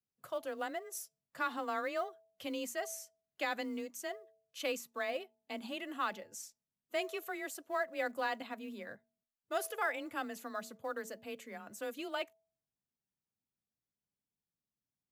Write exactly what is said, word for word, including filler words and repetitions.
Coulter Lemons, Kahalariel, Kinesis, Gavin Knutson, Chase Bray, and Hayden Hodges. Thank you for your support. We are glad to have you here. Most of our income is from our supporters at Patreon, so if you like